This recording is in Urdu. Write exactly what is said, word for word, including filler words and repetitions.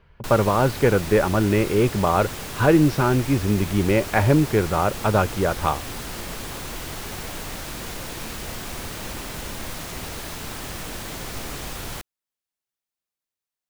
پرواز کے رد عمل نے ایک بار ہر انسان کی زندگی میں اہم کردار ادا کیا تھا۔